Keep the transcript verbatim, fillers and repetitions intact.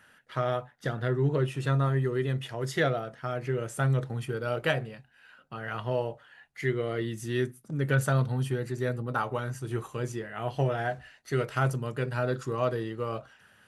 他讲他如何去相当于有一点剽窃了他这个三个同学的概念啊，然后这个以及那跟三个同学之间怎么打官司去和解，然后后来这个他怎么跟他的主要的一个